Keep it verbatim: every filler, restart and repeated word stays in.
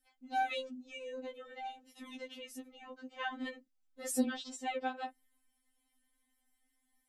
knowing you and your name through the trees of the old encampment. There's so much to say about that.